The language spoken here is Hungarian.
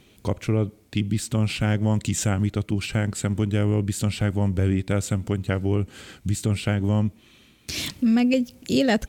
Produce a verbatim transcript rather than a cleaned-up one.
kapcsolati biztonság van, kiszámíthatóság szempontjából biztonság van, bevétel szempontjából biztonság van. Meg egy élet